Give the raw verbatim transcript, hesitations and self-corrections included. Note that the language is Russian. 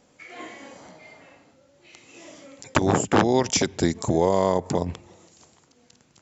двустворчатый клапан